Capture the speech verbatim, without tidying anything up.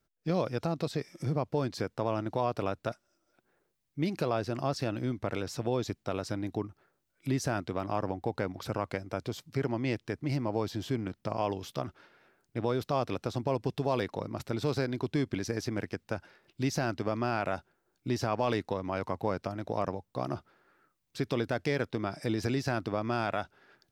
Joo, ja tämä on tosi hyvä pointsi, että tavallaan niin kuin ajatella, että minkälaisen asian ympärille sä voisit tällaisen niin kuin lisääntyvän arvon kokemuksen rakentaa. Että jos firma miettii, että mihin mä voisin synnyttää alustan, niin voi just ajatella, että tässä on paljon puhuttu valikoimasta. Eli se on se niin kuin tyypillinen esimerkki, että lisääntyvä määrä lisää valikoimaa, joka koetaan niin kuin arvokkaana. Sitten oli tämä kertymä, eli se lisääntyvä määrä